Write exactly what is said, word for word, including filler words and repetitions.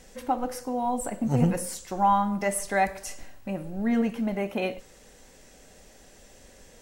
Public schools, I think mm-hmm. we have a strong district. We have really committed